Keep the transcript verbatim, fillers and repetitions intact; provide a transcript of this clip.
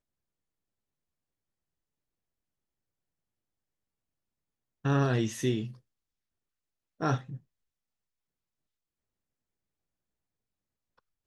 Ay, sí. Ah,